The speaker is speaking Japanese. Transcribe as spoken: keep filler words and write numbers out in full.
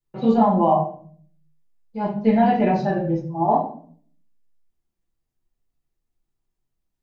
登山はやって慣れてらっしゃるんですか？